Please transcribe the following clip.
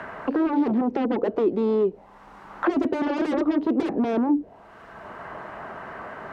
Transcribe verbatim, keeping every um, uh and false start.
ก็ยังเห็นทำตัวปกติดีใครจะไปรู้เลยว่าเขาคิดแบบนั้น